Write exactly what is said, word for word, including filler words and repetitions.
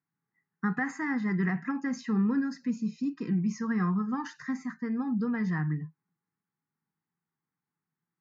Un passage à de la plantation monospécifique lui serait en revanche très certainement dommageable.